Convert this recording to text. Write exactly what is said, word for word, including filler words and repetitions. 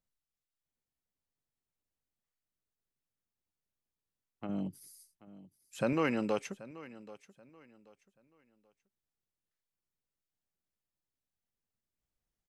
Ha. Sen de oynuyorsun daha çok. Sen de oynuyorsun daha çok. Sen de oynuyorsun daha çok. Sen de oynuyorsun daha çok.